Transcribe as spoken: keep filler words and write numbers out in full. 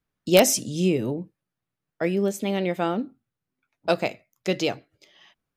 Yes, you. Are you listening on your phone? Okay, good deal.